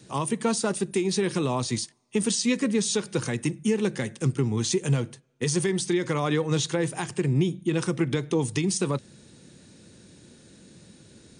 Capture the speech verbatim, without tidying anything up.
Afrika se advertensieregulasies en verseker deursigtigheid en eerlikheid in promosie-inhoud. S F M Streekradio onderskryf egter nie enige produkte of dienste wat